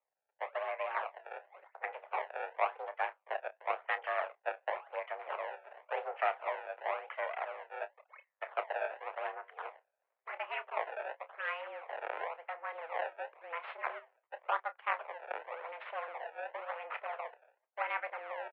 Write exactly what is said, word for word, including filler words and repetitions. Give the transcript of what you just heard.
Whenever the